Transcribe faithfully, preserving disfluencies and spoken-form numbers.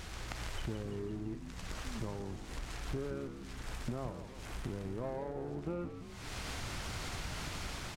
Say no to no. They all the